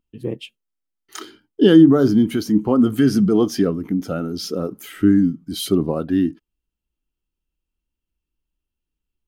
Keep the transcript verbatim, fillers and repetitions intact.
veg. Yeah, you raise an interesting point, the visibility of the containers uh, through this sort of idea.